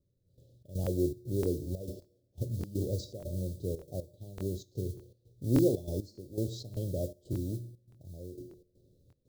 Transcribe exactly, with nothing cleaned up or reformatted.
And I would really like the U S government or our Congress to realize that we're signed up to uh,